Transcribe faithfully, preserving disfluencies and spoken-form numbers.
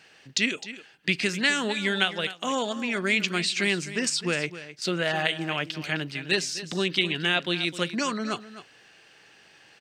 do. Because now you're not like, oh, let me arrange my strands this way so that, you know, I can kind of do this blinking and that blinking. It's like, no, no, no.